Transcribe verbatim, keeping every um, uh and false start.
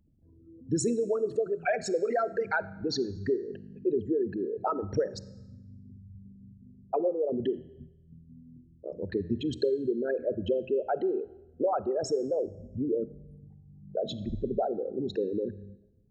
To see the one is fucking excellent. What do y'all think? I, this shit is good. It is really good. I'm impressed. I wonder what I'm gonna do. Uh, okay, did you stay the night at the junkyard? I did. No, I did. I said no. You have. I should get the fuck out of there. Let me stay in there.